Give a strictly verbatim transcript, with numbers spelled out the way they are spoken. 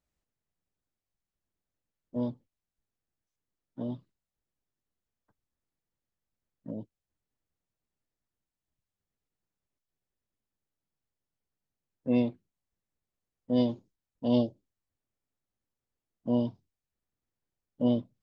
مم. مم. مم. مم. مم. مم. مم. مم.